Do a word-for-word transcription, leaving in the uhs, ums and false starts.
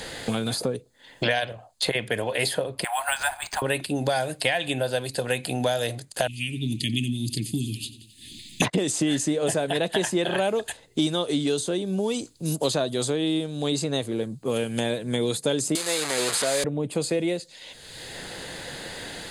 Igual no estoy. Claro, che, pero eso, que vos no hayas visto Breaking Bad, que alguien no haya visto Breaking Bad, es tan raro como que a mí no me gusta el fútbol. Sí, sí, o sea, mira que sí es raro y no, y yo soy muy, o sea, yo soy muy cinéfilo, me, me gusta el cine y me gusta ver muchas series,